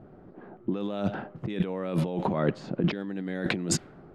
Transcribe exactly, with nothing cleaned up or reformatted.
Lilla Theodora Volkwartz, a German-American was